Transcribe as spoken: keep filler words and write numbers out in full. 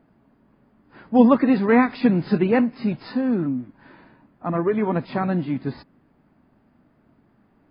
Well, look at his reaction to the empty tomb. And I really want to challenge you to